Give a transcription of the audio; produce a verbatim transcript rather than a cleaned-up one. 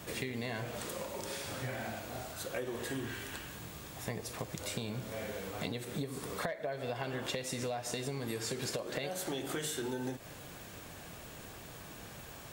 Few now. It's eight or two. I think it's probably ten. And you've you've cracked over the hundred chassis last season with your Superstock tank. Ask me a question and then